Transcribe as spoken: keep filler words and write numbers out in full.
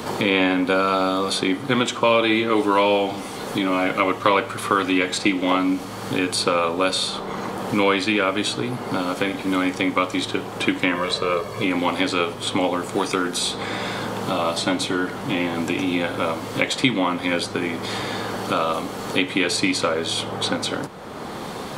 And uh, let's see, image quality overall, you know, I, I would probably prefer the X T one. It's uh, less noisy, obviously. Uh, if you know anything about these two, two cameras, the E M one has a smaller four thirds uh, sensor, and the uh, X T one has the uh, A P S C size sensor.